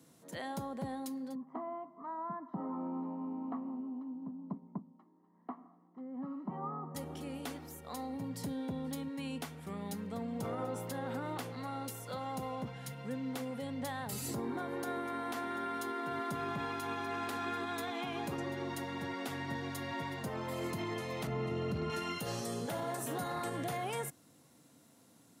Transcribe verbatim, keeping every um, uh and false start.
Tell them to take my dream. The music keeps on tuning me from the words that hurt my soul, removing that from my mind.